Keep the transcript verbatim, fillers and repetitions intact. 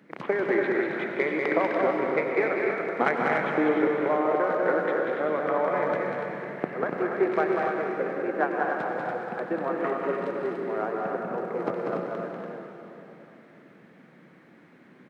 Clear these streets. You can't even talk to them. You can't get them. Mike Mansfield's in Florida. Dirk's in Illinois. Well, let me see if I can find it. I didn't want to go to the where I couldn't locate myself.